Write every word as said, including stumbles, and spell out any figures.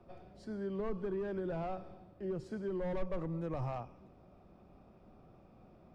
sidii loo daryeeli lahaa iyo sidii loola dhaqmi lahaa